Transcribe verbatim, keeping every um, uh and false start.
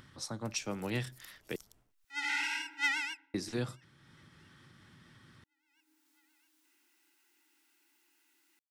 cinquante tu vas mourir. Bah, des heures.